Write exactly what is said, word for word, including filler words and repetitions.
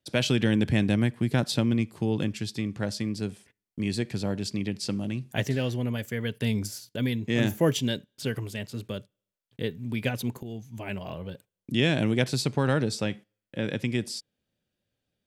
especially during the pandemic, we got so many cool, interesting pressings of music because artists needed some money. I think that was one of my favorite things. I mean, yeah. unfortunate circumstances, but it we got some cool vinyl out of it. Yeah, and we got to support artists. Like, I think it's